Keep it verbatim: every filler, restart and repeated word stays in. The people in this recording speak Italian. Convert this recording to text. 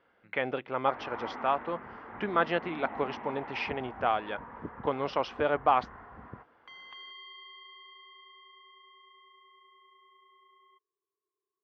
Kendrick Lamar c'era già stato, tu immaginati la corrispondente scena in Italia, con, non so, Sfera Ebbasta.